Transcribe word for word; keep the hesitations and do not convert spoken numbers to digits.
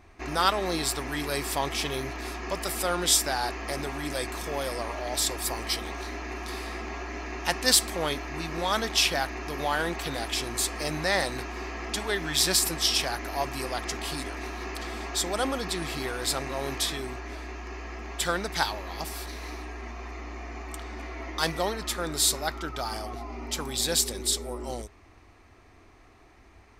Not only is the relay functioning, but the thermostat and the relay coil are also functioning. At this point, we want to check the wiring connections and then do a resistance check of the electric heater. So what I'm going to do here is I'm going to turn the power off. I'm going to turn the selector dial to resistance or ohm.